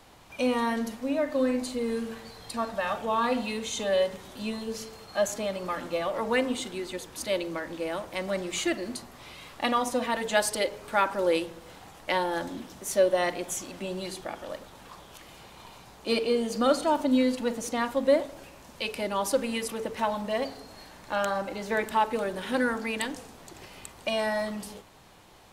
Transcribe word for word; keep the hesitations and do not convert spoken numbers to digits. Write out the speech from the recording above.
And we are going to talk about why you should use a standing martingale, or when you should use your standing martingale and when you shouldn't, and also how to adjust it properly um, so that it's being used properly. It is most often used with a snaffle bit. It can also be used with a Pelham bit. Um, it is very popular in the hunter arena, and